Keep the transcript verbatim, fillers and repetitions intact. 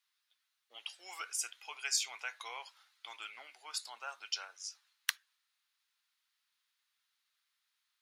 On trouve cette progression d'accords dans de nombreux standards de jazz.